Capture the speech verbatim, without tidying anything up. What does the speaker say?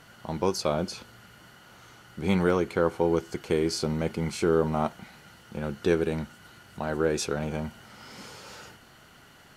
on both sides, being really careful with the case and making sure I'm not, you know, divoting my erase or anything.